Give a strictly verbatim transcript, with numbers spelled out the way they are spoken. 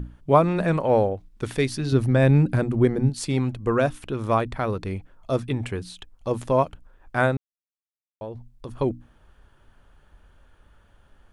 One and all, the faces of men and women seemed bereft of vitality, of interest, of thought, and of hope.